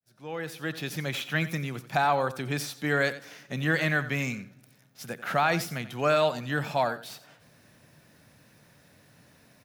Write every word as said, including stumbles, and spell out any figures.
His glorious riches, he may strengthen you with power through his Spirit in your inner being, so that Christ may dwell in your hearts